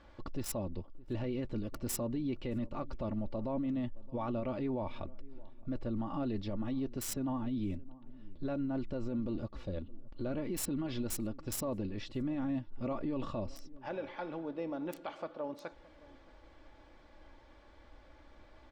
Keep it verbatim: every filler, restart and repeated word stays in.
اقتصاده. الهيئات الاقتصادية كانت أكثر متضامنة وعلى رأي واحد، مثل ما قالت جمعية الصناعيين: لن نلتزم بالإقفال. لرئيس المجلس الاقتصادي الاجتماعي رأيه الخاص: هل الحل هو دايما نفتح فترة ونسكر؟